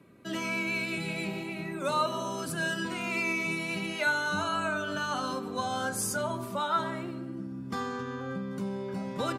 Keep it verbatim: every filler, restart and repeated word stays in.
Rosalie, our love was so fine. Put